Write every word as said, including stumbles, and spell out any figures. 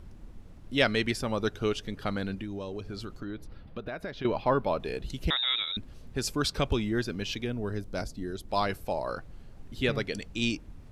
yeah, maybe some other coach can come in and do well with his recruits, but that's actually what Harbaugh did. He came in, his first couple years at Michigan were his best years by far. He had like an eight